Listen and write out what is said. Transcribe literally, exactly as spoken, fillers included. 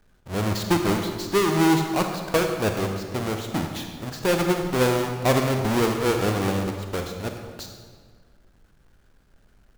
Many speakers still use ox-cart methods in their speech instead of employing automobile or overland express methods.